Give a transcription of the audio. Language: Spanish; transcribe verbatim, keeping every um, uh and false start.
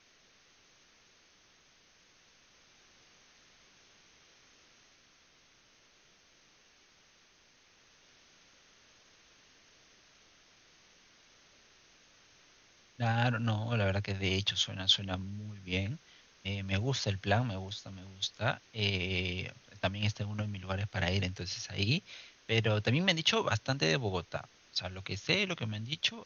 Claro, no, la verdad que de hecho suena, suena muy bien. Eh, me gusta el plan, me gusta, me gusta. Eh, también está en uno de mis lugares para ir, entonces ahí. Pero también me han dicho bastante de Bogotá. O sea, lo que sé, lo que me han dicho